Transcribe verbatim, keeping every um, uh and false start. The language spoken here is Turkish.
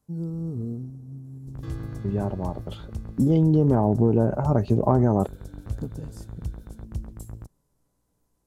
Bir yer vardır. Yengemi al böyle herkes agalar.